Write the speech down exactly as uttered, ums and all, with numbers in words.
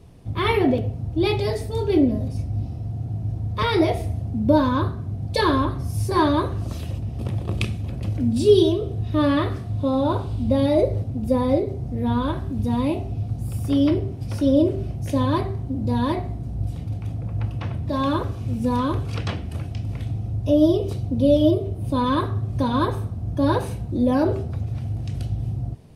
Arabic letters for beginners. Alif, Ba, Ta, Sa, Jim, Ha, Ha, Dal, Zal, Ra, Zai, Sin, Sin, Sad, Dad, Ta, Za, Ain, Gain, Fa, Kaf, Kaf, Lam,